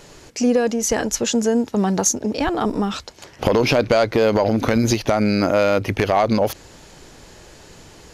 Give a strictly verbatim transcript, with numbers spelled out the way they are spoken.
Mitglieder, die es ja inzwischen sind, wenn man das im Ehrenamt macht. Frau Domscheit-Berg, warum können sich dann äh, die Piraten oft